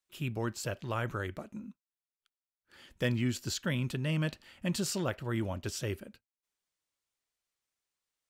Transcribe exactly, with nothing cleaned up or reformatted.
Keyboard Set Library button. Then use the screen to name it and to select where you want to save it.